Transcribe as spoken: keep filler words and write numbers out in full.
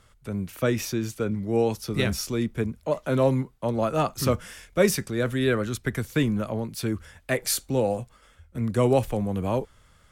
then faces, then water, then yeah. sleeping, and on, on like that. Mm. So basically every year I just pick a theme that I want to explore and go off on one about.